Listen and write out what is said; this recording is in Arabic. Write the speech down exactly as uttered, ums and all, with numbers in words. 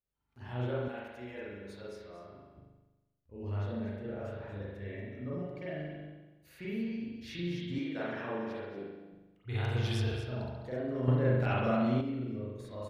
هاجمنا كتير المسلسل، وهاجمنا كتير آخر حلقتين، إنه ممكن في شيء جديد عم يحاولوا يجربوه بهذا الجزء. كأنه هن تعبانين من القصص